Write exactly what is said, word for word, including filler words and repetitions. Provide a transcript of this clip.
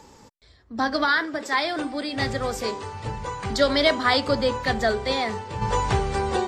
भगवान बचाए उन बुरी नजरों से जो मेरे भाई को देखकर जलते हैं।